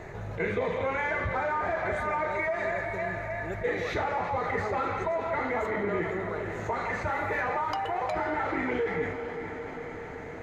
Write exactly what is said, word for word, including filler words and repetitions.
इन दोस्तों ने उठाया है, फैसला किए, इंशाअल्लाह पाकिस्तान को कामयाबी मिलेगी, पाकिस्तान के अवाम को कामयाबी मिलेगी।